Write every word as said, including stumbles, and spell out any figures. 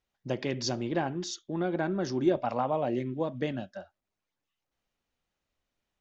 D'aquests emigrants, una gran majoria parlava la llengua vèneta.